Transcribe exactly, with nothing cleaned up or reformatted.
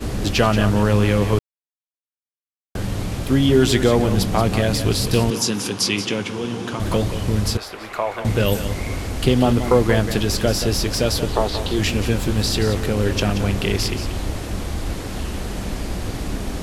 This is John Amarillo, host. Three years ago, when this podcast was still in its infancy, Judge William Kunkel, who insisted we call him Bill, came on the program to discuss his successful prosecution of infamous serial killer John Wayne Gacy.